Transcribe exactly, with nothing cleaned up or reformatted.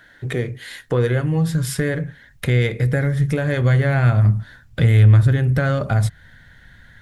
que podríamos hacer que este reciclaje vaya eh, más orientado a